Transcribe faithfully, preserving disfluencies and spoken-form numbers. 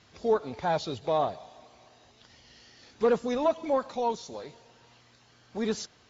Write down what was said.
important passes by. But if we look more closely, we discover